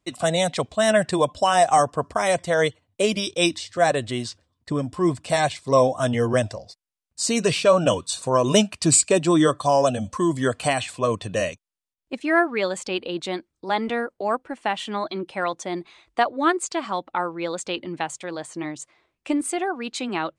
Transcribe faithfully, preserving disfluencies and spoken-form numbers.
financial planner to apply our proprietary eighty-eight strategies to improve cash flow on your rentals. See the show notes for a link to schedule your call and improve your cash flow today. If you're a real estate agent, lender, or professional in Carrollton that wants to help our real estate investor listeners, consider reaching out